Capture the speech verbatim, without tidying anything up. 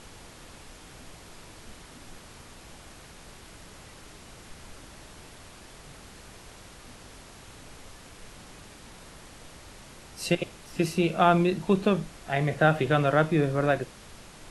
Sí, sí, sí. Ah, mi- justo ahí me estaba fijando rápido, es verdad que